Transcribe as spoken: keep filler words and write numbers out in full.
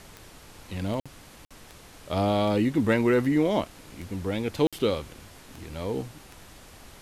You know, uh, you can bring whatever you want. You can bring a toaster oven, you know,